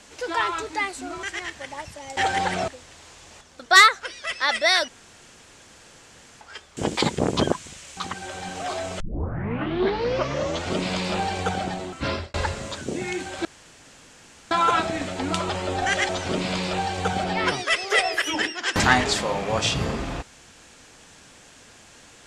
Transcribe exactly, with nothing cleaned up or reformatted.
Tutaj, tutaj są różne podać. Papa, I beg. Thanks for watching.